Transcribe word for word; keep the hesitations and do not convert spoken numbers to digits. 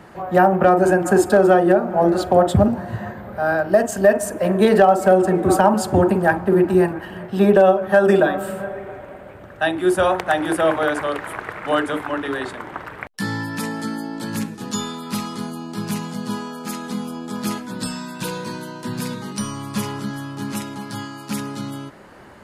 young brothers and sisters are here, all the sportsmen. Uh, let's, let's engage ourselves into some sporting activity and lead a healthy life. Thank you, sir. Thank you, sir, for your words of motivation.